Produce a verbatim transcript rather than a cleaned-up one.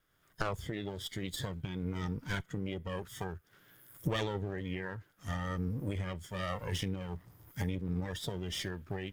All three of those streets have been um, after me about for well over a year. Um, we have, uh, as you know, and even more so this year, great